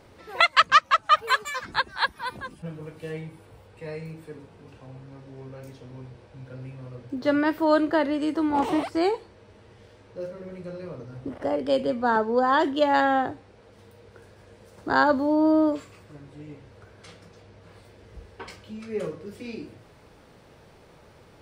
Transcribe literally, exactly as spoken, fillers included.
जब मैं फोन कर रही थी तुम ऑफिस से दस मिनट में निकलने वाला था, कर गए थे बाबू आ गया। बाबू जी की वे हो तुसी